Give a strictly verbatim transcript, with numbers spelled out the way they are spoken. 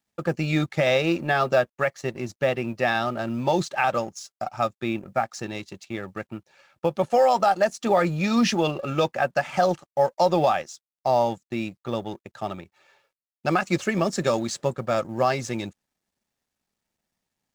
Look at the U K now that Brexit is bedding down and most adults have been vaccinated here in Britain. But before all that, let's do our usual look at the health or otherwise of the global economy. Now, Matthew, three months ago, we spoke about rising inflation.